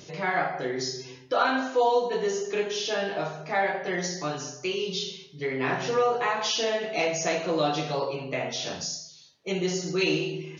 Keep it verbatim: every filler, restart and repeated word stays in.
characters to unfold the description of characters on stage, their natural action, and psychological intentions. In this way,